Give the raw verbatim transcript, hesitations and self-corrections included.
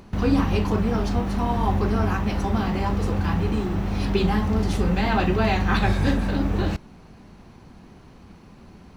เขาอยากให้คนที่เราชอบชอบคนที่เรารักเนี่ยเขามาได้รับประสบการณ์ที่ดีปีหน้าเขาจะชวนแม่มาด้วยอะค่ะ